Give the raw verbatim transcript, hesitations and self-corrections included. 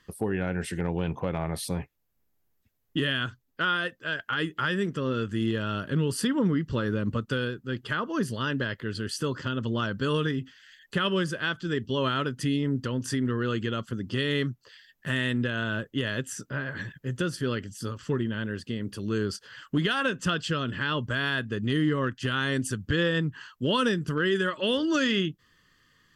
the 49ers are going to win, quite honestly. Yeah. Uh, I I think the the uh, and we'll see when we play them, but the the Cowboys linebackers are still kind of a liability. Cowboys, after they blow out a team, don't seem to really get up for the game. And uh, yeah, it's uh, it does feel like it's a 49ers game to lose. We got to touch on how bad the New York Giants have been. One and three. They're only